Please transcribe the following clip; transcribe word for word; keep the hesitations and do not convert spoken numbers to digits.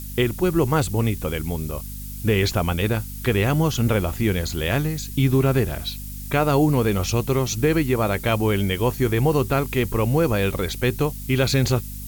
el pueblo más bonito del mundo. De esta manera, creamos relaciones leales y duraderas. Cada uno de nosotros debe llevar a cabo el negocio de modo tal que promueva el respeto y la sensación